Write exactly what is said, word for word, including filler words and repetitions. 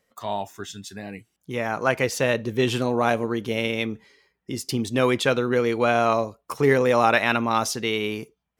call for Cincinnati. Yeah, like I said, divisional rivalry game. These teams know each other really well. Clearly a lot of animosity.